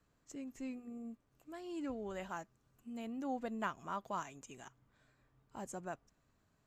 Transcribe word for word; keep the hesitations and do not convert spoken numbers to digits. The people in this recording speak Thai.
จริงๆไม่ดูเลยค่ะเน้นดูเป็นหนังมากกว่าจริงๆอะอาจจะแบบ